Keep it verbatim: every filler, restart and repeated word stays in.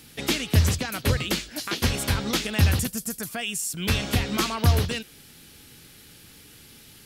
The kitty, cause she's kinda pretty. I can't stop looking at her t-t-t-t face. Me and Cat Mama rolled in.